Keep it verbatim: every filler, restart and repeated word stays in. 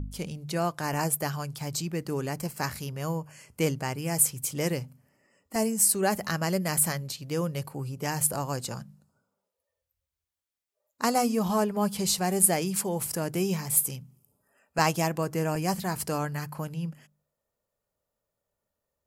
که اینجا غرض دهانکجی به دولت فخیمه و دلبری از هیتلره. در این صورت عمل نسنجیده و نکوهیده است آقا جان. علیه حال ما کشور ضعیف و افتاده‌ای هستیم و اگر با درایت رفتار نکنیم